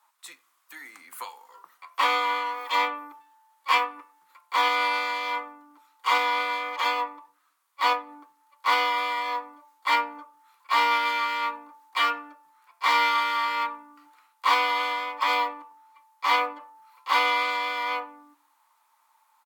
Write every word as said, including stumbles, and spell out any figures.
two, three, four.